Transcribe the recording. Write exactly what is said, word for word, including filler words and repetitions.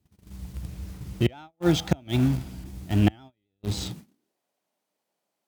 The hour is coming, and now is,